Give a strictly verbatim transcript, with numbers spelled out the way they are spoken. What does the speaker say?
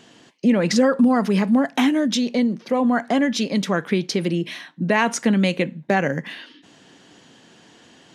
you know, exert more, if we have more energy and throw more energy into our creativity, that's going to make it better.